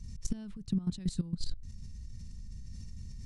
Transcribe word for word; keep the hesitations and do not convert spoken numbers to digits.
Serve with tomato sauce.